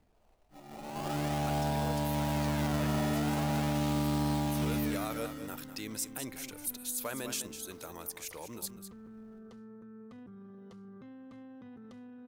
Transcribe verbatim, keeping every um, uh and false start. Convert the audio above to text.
Zwölf Jahre nachdem es eingestürzt ist. Zwei Menschen sind damals gestorben. Das